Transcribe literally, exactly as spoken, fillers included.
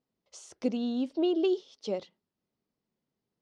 Skriv mi lyhtjer.